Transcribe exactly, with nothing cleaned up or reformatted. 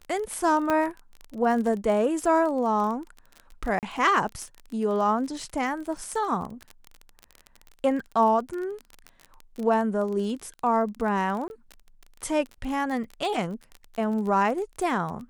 In summer, when the days are long, perhaps you'll understand the song. In autumn, when the leaves are brown, take pen and ink and write it down.